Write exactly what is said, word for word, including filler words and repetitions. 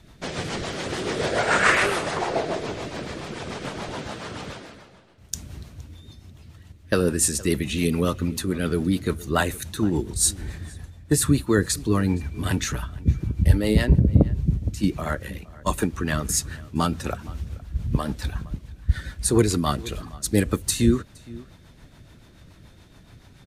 Hello, this is David G, and welcome to another week of Life Tools. This week we're exploring mantra, M A N T R A, often pronounced mantra, mantra. So what is a mantra? It's made up of two